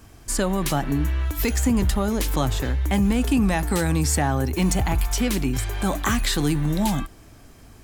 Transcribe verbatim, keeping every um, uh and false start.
sew a button, fixing a toilet flusher, and making macaroni salad into activities they'll actually want.